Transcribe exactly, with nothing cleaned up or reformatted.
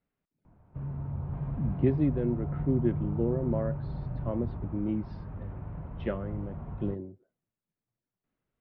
Gizzy then recruited Laura Marks, Thomas McNeice and Jie McGlynn.